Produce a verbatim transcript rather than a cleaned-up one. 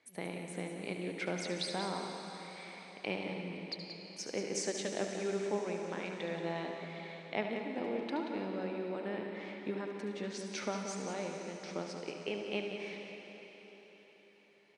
things, and, and you trust yourself. And it's, it's such a, a beautiful reminder that everything that we're talking about, you wanna, you have to just trust life and trust in in.